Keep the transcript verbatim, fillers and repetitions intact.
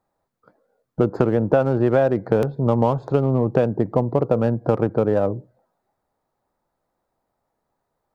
Les sargantanes ibèriques no mostren un autèntic comportament territorial.